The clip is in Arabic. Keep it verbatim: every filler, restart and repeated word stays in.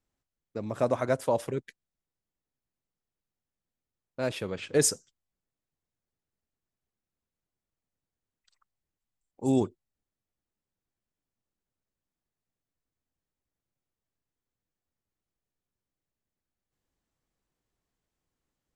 لما خدوا حاجات في افريقيا. ماشي يا باشا، اسال. قول.